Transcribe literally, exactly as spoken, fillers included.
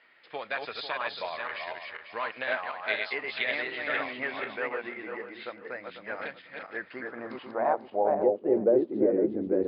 That's a sidebar issue. Right now, it is hamstringing his ability to get some things done. They're keeping him strapped while the investigators investigate.